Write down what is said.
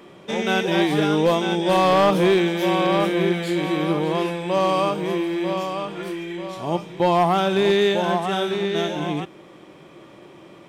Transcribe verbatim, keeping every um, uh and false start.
إنني والله والله حب علي أجلني